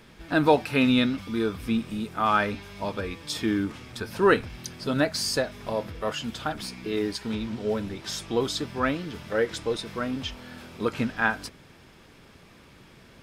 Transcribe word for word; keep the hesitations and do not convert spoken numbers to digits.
And Volcanion will be a V E I of a two to three. So the next set of Russian types is going to be more in the explosive range, very explosive range, looking at